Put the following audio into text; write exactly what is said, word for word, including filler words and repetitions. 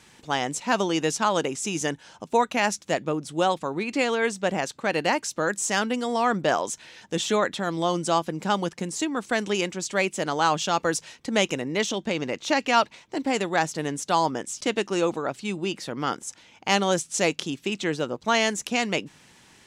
plans heavily this holiday season, a forecast that bodes well for retailers but has credit experts sounding alarm bells. The short-term loans often come with consumer-friendly interest rates and allow shoppers to make an initial payment at checkout, then pay the rest in installments, typically over a few weeks or months. Analysts say key features of the plans can make